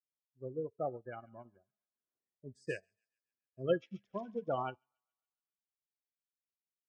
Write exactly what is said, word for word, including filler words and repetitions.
the little fellow down among them, and said, unless you turn to God